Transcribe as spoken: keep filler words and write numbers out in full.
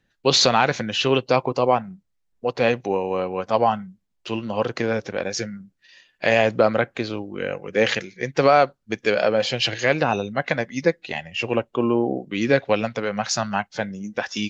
بص انا عارف ان الشغل بتاعكو طبعا متعب و- و- وطبعا طول النهار كده تبقى لازم قاعد بقى مركز و- وداخل. انت بقى بتبقى عشان شغال على المكنه بايدك، يعني شغلك كله بايدك، ولا انت بيبقى مثلا معاك فنيين